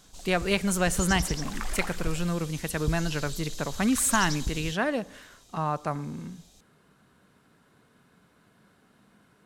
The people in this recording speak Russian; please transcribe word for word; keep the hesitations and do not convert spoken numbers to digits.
я, я их называю сознательными, те, которые уже на уровне хотя бы менеджеров, директоров, они сами переезжали а, там